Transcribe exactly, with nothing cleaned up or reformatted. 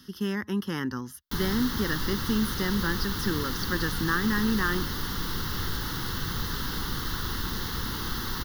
care, and candles. Then get a fifteen stem bunch of tulips for just nine ninety-nine.